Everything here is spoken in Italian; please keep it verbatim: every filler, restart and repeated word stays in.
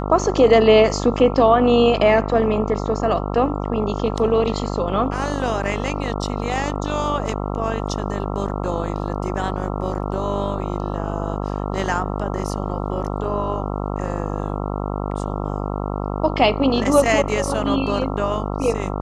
Posso chiederle su che toni è attualmente il suo salotto? Quindi che colori ci sono? Allora, il legno è ciliegio e poi c'è del bordeaux, il divano è bordeaux, il, le lampade sono bordeaux, eh, insomma, ok, quindi le due sedie colori... sono bordeaux, sì. Sì.